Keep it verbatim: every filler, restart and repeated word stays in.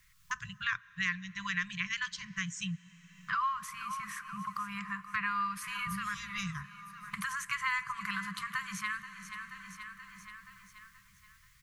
Una película realmente buena. Mira, es del ochenta y cinco. Oh, sí, sí, es un poco vieja, pero sí, es muy vieja. Entonces, ¿qué será? Como que en los ochentas hicieron, hicieron, hicieron, hicieron, hicieron, hicieron.